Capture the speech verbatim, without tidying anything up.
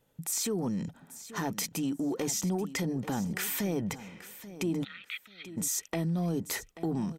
hat die U S-Notenbank Fed den Zins erneut um